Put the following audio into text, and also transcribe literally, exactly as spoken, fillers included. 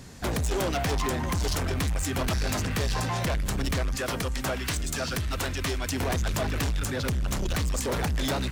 Циона пепель, слушаем дым, спасибо, пока нас не печем. Как манекенов держит, топ металлический стяжек. На тренде дыма девайс, альфа вернуть разрежет. Откуда? С востока, кальяны